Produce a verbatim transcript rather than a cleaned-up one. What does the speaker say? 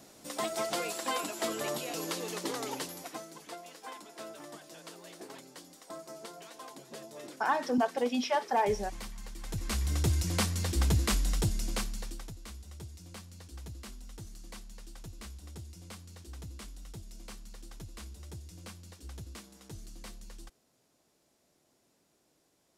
Ah, então dá pra gente ir atrás, né?